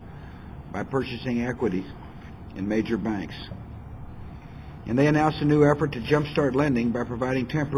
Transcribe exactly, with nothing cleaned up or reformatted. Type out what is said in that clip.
by purchasing equities in major banks. And they announced a new effort to jumpstart lending by providing temporary